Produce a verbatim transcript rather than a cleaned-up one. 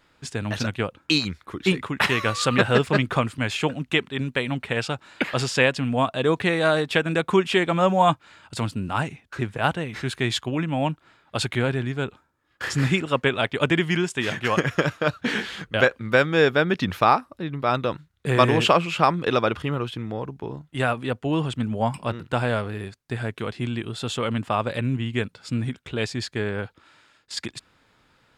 Det jeg nogensinde altså, har gjort. En kuldtjekker. En kuldtjekker, som jeg havde fra min konfirmation, gemt inde bag nogle kasser. Og så sagde jeg til min mor, er det okay, jeg tager den der kuldtjekker med, mor? Og så var hun sådan, nej, det er hverdag, du skal i skole i morgen. Og så gør jeg det alligevel. Sådan helt rebelagtigt. Og det er det vildeste, jeg har gjort. Ja. Hva, hvad, med, hvad med din far i din barndom? Var du også hos ham, eller var det primært hos din mor, du boede? Jeg, jeg boede hos min mor, og mm. der har jeg, det har jeg gjort hele livet. Så så jeg min far hver anden weekend. Sådan en helt klassisk øh, skil.